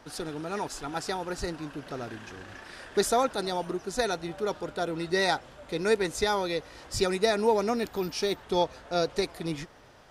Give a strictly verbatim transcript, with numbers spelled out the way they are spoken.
come la nostra, ma siamo presenti in tutta la regione. Questa volta andiamo a Bruxelles addirittura a portare un'idea che noi pensiamo che sia un'idea nuova non nel concetto eh, tecnico